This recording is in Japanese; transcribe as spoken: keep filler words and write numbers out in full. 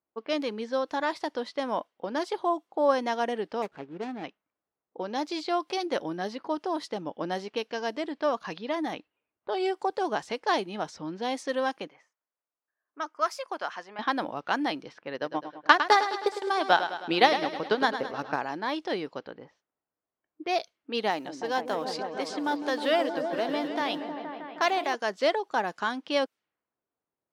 苔で水を垂らしたとしても同じ方向へ流れるとは限らない。同じ条件で同じことをしても同じ結果が出るとは限らないということが世界には存在するわけです。まあ詳しいことははじめはなも分かんないんですけれども、簡単に言ってしまえば未来のことなんて分からないということです。で、未来の姿を知ってしまったジョエルとクレメンタイン、彼らがゼロから関係を